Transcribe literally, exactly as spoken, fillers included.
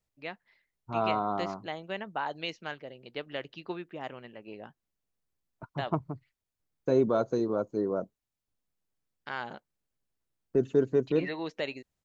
गया। ठीक है, तो इस हाँ। प्लान को है ना बाद में इस्तेमाल करेंगे जब लड़की को भी प्यार होने लगेगा तब। सही बात, सही बात, सही बात। हाँ, फिर फिर फिर फिर चीजों को उस तरीके से